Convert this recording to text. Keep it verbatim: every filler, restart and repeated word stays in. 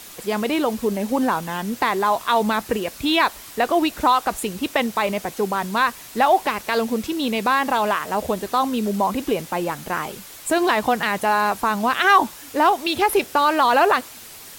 ยังไม่ได้ลงทุนในหุ้นเหล่านั้นแต่เราเอามาเปรียบเทียบแล้วก็วิเคราะห์กับสิ่งที่เป็นไปในปัจจุบันว่าแล้วโอกาสการลงทุนที่มีในบ้านเราล่ะเราควรจะต้องมีมุมมองที่เปลี่ยนไปอย่างไรซึ่งหลายคนอาจจะฟังว่าอ้าวแล้วมีแค่สิบตอนหรอแล้วหลัง